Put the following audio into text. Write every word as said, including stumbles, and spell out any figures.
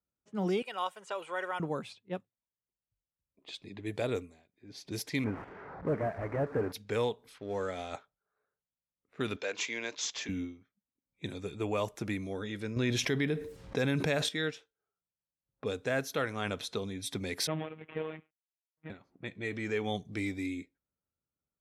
in the league, and offense that was right around worst. Yep. Just need to be better than that. This, this team, look, I, I get that it's built for uh, for the bench units to, you know, the, the wealth to be more evenly distributed than in past years. But that starting lineup still needs to make somewhat of a killing. You know, may, maybe they won't be the